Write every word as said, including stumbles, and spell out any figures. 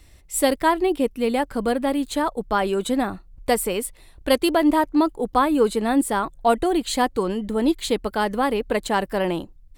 सरकारने घेतलेल्या खबरदारीच्या उपाययोजना तसेच प्रतिबंधात्मक उपाययोजनांचा ऑटो रिक्षातून ध्वनिक्षेपकाद्वारे प्रचार करणे.